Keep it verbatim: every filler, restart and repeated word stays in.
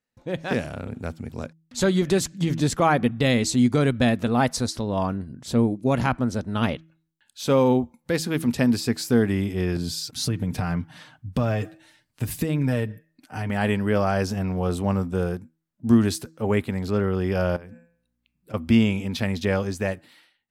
Yeah, not to make light. So you've just you've described a day. So you go to bed, the lights are still on. So what happens at night? So basically from ten to six thirty is sleeping time. But the thing that, I mean, I didn't realize and was one of the rudest awakenings literally uh, of being in Chinese jail is that